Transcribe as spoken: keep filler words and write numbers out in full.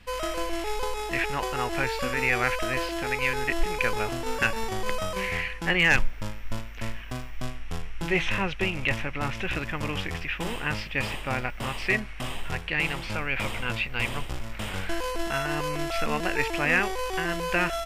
If not, then I'll post a video after this telling you that it didn't go well. Anyhow, this has been Ghetto Blaster for the Commodore sixty-four, as suggested by Lakmartsin. Again, I'm sorry if I pronounced your name wrong. Um, so I'll let this play out, and uh,